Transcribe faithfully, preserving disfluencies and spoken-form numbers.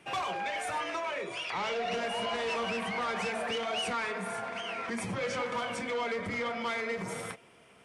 Boom, make some noise. I will bless the name of His Majesty all times. His praise shall continually be on my lips.